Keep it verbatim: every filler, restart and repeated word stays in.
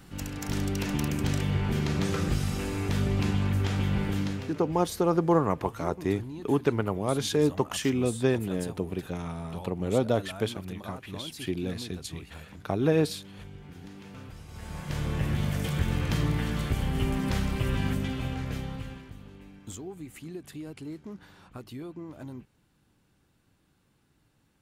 Για το μάτς τώρα δεν μπορώ να πω κάτι. Ούτε εμένα μου άρεσε. Το ξύλο δεν το βρήκα τρομερό. Εντάξει, πέσανε κάποιες ψηλές έτσι καλές. So wie viele Triathleten hat Jürgen einen